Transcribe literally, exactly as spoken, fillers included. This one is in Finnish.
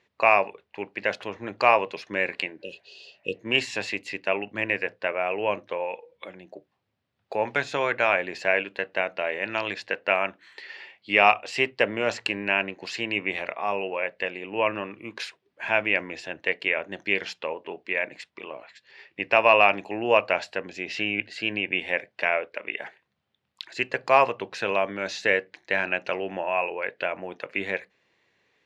Kaavo pitäisi tulla semmoinen kaavoitusmerkintä, että missä sit sitä lu menetettävää luontoa niin kuin kompensoidaan, eli säilytetään tai ennallistetaan. Ja sitten myöskin nämä niin kuin siniviheralueet, eli luonnon yksi häviämisen tekijä, että ne pirstoutuu pieniksi piloiksi. Niin tavallaan niin kuin luotaisiin tämmöisiä siniviherkäytäviä. Sitten kaavoituksella on myös se, että tehdään näitä lumoalueita ja muita viher